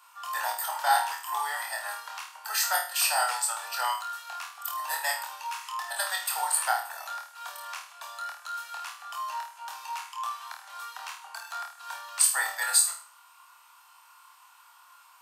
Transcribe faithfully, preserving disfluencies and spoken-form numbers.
Then I come back with Gloria Henna, push back the shadows on the jaw and the neck, and a bit towards the background. Spray a bit of